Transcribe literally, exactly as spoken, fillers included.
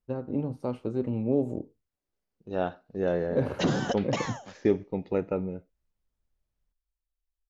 Já, e não sabes fazer um ovo. Já, já, já, já. Com- Percebo completamente.